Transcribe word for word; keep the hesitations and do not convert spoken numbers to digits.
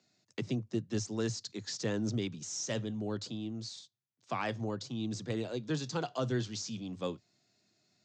I think that this list extends maybe seven more teams, five more teams, depending. Like there's a ton of others receiving votes.